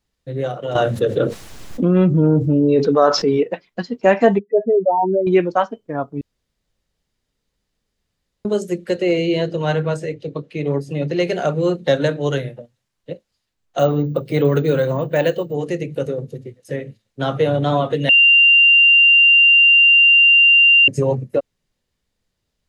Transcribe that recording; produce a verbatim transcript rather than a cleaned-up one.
यार यार, चल। हम्म हम्म हम्म, ये तो बात सही है। अच्छा, क्या क्या दिक्कत है गांव में, ये बता सकते हैं आप मुझे? बस दिक्कतें यही है तुम्हारे पास, एक तो पक्की रोड्स नहीं होती, लेकिन अब डेवलप हो रहे हैं। अब पक्की रोड भी हो रहे हैं गाँव में। पहले तो बहुत ही दिक्कतें होती थी, जैसे ना पे ना वहाँ पे जॉब